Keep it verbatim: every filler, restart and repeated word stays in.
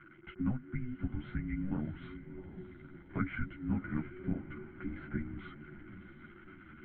not be for the singing mouse. I should not have thought these things.